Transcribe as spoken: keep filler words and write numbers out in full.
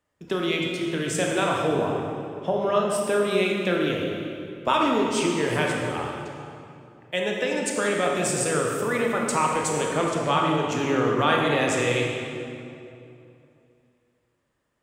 thirty-eight to two thirty-seven, not a whole lot. Home runs, thirty-eight thirty-eight. Bobby Witt Junior has arrived. And the thing that's great about this is there are three different topics when it comes to Bobby Witt Junior arriving as a